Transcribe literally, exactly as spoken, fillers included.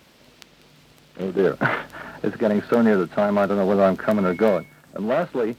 Oh, dear. It's getting so near the time, I don't know whether I'm coming or going. And lastly,